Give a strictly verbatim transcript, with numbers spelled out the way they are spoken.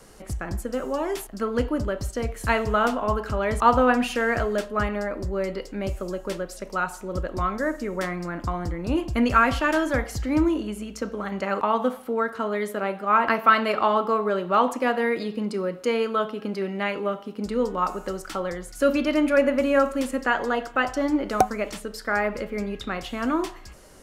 expensive it was. The liquid lipsticks, I love all the colors, although I'm sure a lip liner would make the liquid lipstick last a little bit longer if you're wearing one all underneath. And the eyeshadows are extremely easy to blend out. All the four colors that I got, I find they all go really well together. You can do a day look, you can do a night look, you can do a lot with those colors. So if you did enjoy the video, please hit that like button. Don't forget to subscribe if you're new to my channel.